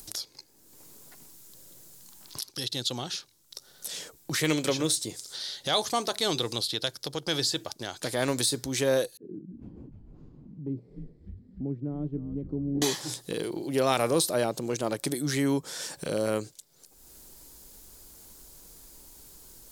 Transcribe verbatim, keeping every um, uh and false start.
Ty ještě něco máš? Už jenom drobnosti. Já už mám taky jenom drobnosti, tak to pojďme vysypat nějak. Tak já jenom vysypu, že bych možná, že někomu udělá radost a já to možná taky využiju.